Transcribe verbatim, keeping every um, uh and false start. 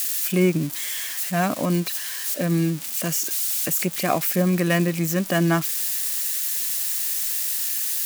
pflegen. Ja, und ähm, das, es gibt ja auch Firmengelände, die sind dann nach